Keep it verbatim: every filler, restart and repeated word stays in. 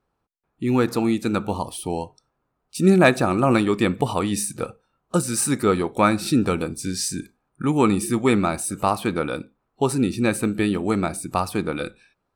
因为综艺真的不好说，今天来讲让人有点不好意思的二十四个有关性的冷知识。如果你是未满十八岁的人，或是你现在身边有未满十八岁的人，